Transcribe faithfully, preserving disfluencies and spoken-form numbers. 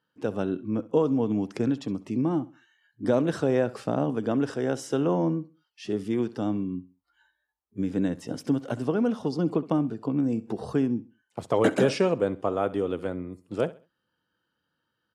אבל מאוד מאוד מעודכנת שמתאימה גם לחיי הכפר וגם לחיי הסלון שהביאו אותם מוונציה. זאת אומרת, הדברים האלה חוזרים כל פעם בכל מיני היפוכים. אז אתה רואה קשר בין פלדיו לבין זה?